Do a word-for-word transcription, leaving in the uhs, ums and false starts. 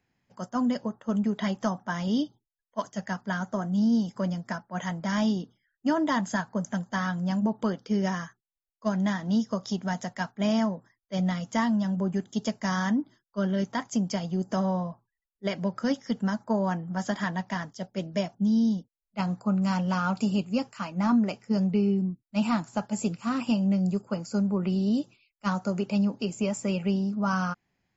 ก็ต้องได้อดทนอยู่ไทยต่อไปเพราะจะกลับลาวตอนนี้ก็ยังกลับบ่ทันได้ย้อนด่านสากลต่างๆยังบ่เปิดเทื่อก่อนหน้านี้ก็คิดว่าจะกลับแล้วแต่นายจ้างยังบ่หยุดกิจการก็เลยตัดสินใจอยู่ต่อและบ่เคยคิดมาก่อนว่าสถานการณ์จะเป็นแบบนี้ดังคนงานลาวที่เฮ็ดเวียกขายน้ำและเครื่องดื่มในห้างสรรพสินค้าแห่งหนึ่งอยู่แขวงชลบุรีกล่าวต่อวิทยุเอเชียเสรีว่า